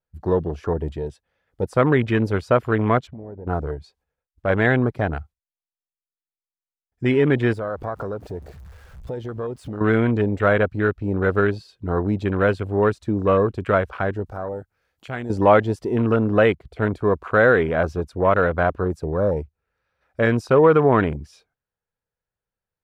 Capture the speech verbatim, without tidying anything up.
of global shortages, but some regions are suffering much more than others. By Maren McKenna. The images are apocalyptic. Pleasure boats marooned in dried-up European rivers, Norwegian reservoirs too low to drive hydropower, China's largest inland lake turned to a prairie as its water evaporates away. And so are the warnings.